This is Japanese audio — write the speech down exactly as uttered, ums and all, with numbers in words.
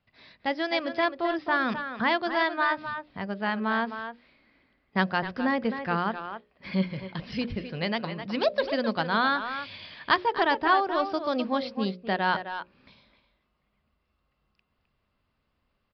ラジオネームチャンポールさん、おはようございます。おはようございます。なんか暑くないですか？暑いですね。なんかジメッとしてるのかな。朝からタオルを外に干しに行ったら